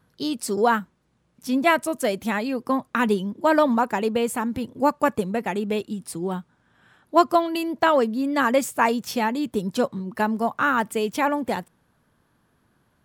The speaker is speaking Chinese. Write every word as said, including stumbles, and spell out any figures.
衣橱啊，真正足侪听友讲阿玲，我拢毋捌甲你买产品，我决定要甲你买衣橱啊。我讲恁兜的囡仔咧塞车，你定足毋甘讲啊，坐车拢定